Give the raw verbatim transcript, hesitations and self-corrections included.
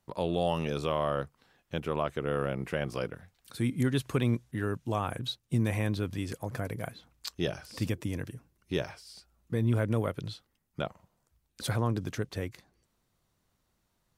along as our interlocutor and translator. So you're just putting your lives in the hands of these al-Qaeda guys? Yes. To get the interview? Yes. And you had no weapons? No. So how long did the trip take?